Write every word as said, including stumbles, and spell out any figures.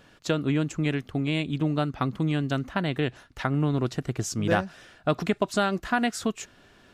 전 의원총회를 통해 이동관 방통위원장 탄핵을 당론으로 채택했습니다. 네. 국회법상 탄핵소추